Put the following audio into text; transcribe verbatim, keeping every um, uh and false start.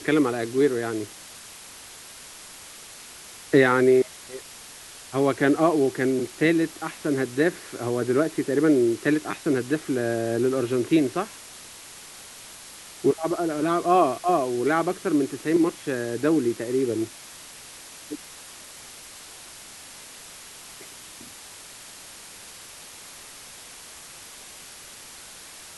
اتكلم على اجويرو يعني يعني هو كان اه وكان ثالث احسن هداف، هو دلوقتي تقريبا ثالث احسن هداف ل- للارجنتين صح؟ ولعب لعب اه اه ولعب اكتر من تسعين ماتش دولي تقريبا.